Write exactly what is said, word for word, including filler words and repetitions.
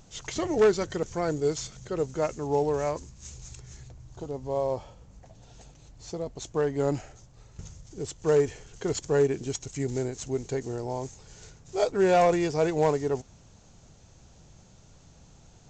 Several ways I could have primed this. Could have gotten a roller out. Could have uh, set up a spray gun. It sprayed. Could have sprayed it in just a few minutes. Wouldn't take very long. But the reality is I didn't want to get a